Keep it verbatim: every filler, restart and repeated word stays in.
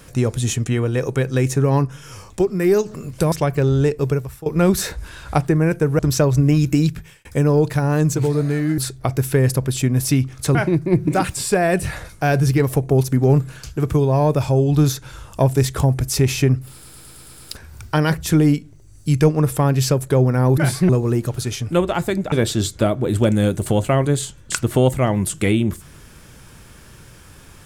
the opposition view a little bit later on. But Neil does like a little bit of a footnote at the minute. They wrap themselves knee deep in all kinds of other news at the first opportunity. So that said, uh, there's a game of football to be won. Liverpool are the holders of this competition. And actually, you don't want to find yourself going out lower league opposition. No, I think this is that is when the, the fourth round is. So the fourth round's game